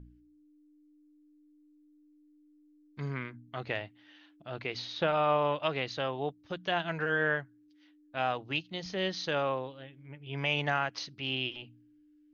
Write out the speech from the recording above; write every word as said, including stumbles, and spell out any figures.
Mm-hmm. Okay. Okay. So okay. So we'll put that under uh, weaknesses. So uh, you may not be